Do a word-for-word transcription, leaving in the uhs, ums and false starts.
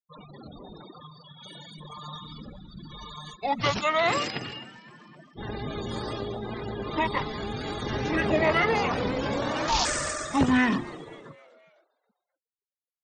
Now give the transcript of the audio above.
お宝？そうだ！吸い込まれろ！